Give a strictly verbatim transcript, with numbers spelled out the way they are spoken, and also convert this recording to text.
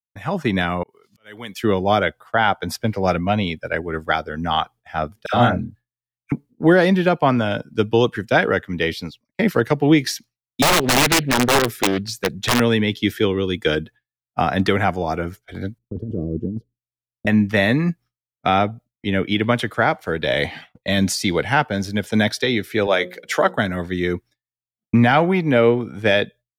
healthy now, but I went through a lot of crap and spent a lot of money that I would have rather not have done. Um, Where I ended up on the the bulletproof diet recommendations, hey, for a couple of weeks, eat a limited number of foods that generally make you feel really good uh, and don't have a lot of potential allergens. And then, uh, you know, eat a bunch of crap for a day and see what happens. And if the next day you feel like a truck ran over you, now we know that